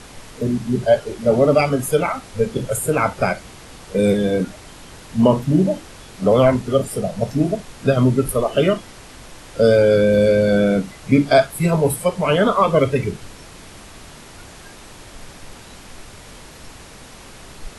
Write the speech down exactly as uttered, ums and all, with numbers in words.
يبقى لو انا بعمل سلعه بتبقى السلعه بتاعتي مطلوبه، لو انا بعمل تجاره سلعه مطلوبه لها مده صلاحيه، بيبقى فيها مواصفات معينه اقدر اتاجر.